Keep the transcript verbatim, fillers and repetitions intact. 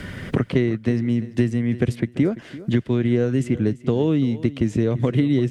Porque desde mi, desde mi perspectiva, yo podría decirle todo y de que se va a morir y